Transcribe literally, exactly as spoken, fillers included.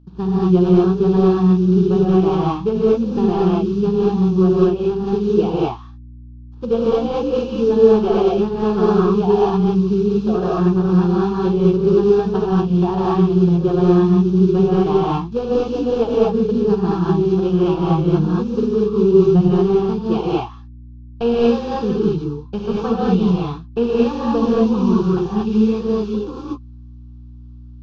Jalan-jalan di bandara dan sementara yang membuat yang sia. Sedangkan kehilangan adanya kemanusiaan dan diri seorang anak dari dengan pengacaraan di jalan di bandara. Jadi tidak ada bersamaan mereka yang berkumpul di bandara saja. Eh, setuju. Esok paginya, eh, bandara mengurus diri itu.